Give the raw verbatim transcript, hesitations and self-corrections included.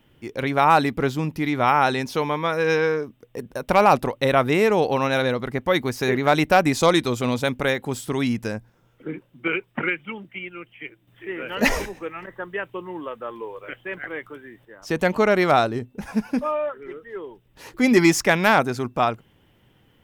rivali, presunti rivali, insomma, ma eh, tra l'altro era vero o non era vero? Perché poi queste rivalità di solito sono sempre costruite. Pre- presunti innocenti. Sì, non è, comunque non è cambiato nulla da allora, è sempre così siamo. Siete ancora rivali? Oh, di più. Quindi vi scannate sul palco?